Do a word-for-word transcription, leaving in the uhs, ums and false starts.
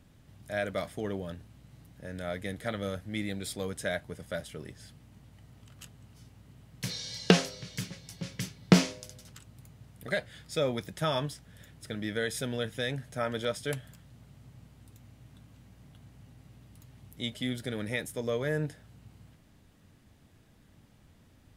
at about four to one. And uh, again, kind of a medium to slow attack with a fast release. Okay, so with the toms, it's going to be a very similar thing. Time adjuster. E Q is going to enhance the low end.